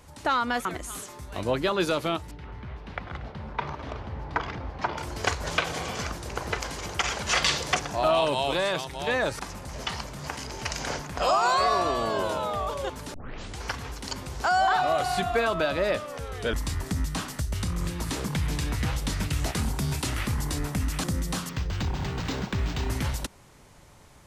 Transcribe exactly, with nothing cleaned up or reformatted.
Thomas. On va regarder les enfants. Oh, oh presque, oh, presque. Oh! Oh! Oh, super barret.